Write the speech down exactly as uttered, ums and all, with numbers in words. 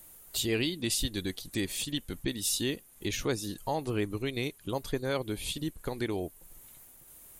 Thierry décide de quitter Philippe Pélissier et choisit André Brunet, l'entraîneur de Philippe Candeloro.